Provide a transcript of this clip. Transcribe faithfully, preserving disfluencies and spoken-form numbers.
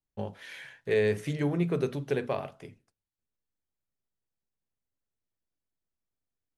Eh, figlio unico da tutte le parti.